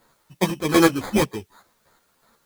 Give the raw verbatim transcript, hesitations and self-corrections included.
un poquito menos de siete.